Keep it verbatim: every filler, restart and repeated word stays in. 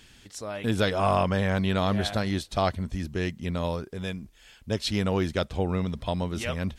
It's like he's like, oh man, you know, I'm yeah. just not used to talking to these big, you know. And then next thing you know, he's got the whole room in the palm of his yep. hand.